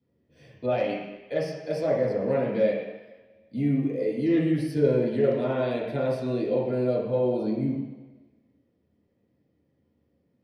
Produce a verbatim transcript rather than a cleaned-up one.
Like that's that's like as a running back, you you're used to your line constantly opening up holes, and you